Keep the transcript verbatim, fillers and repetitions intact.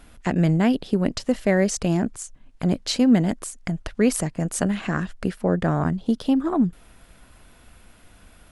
At midnight, he went to the Ferris dance, and at two minutes and three seconds and a half before dawn, he came home.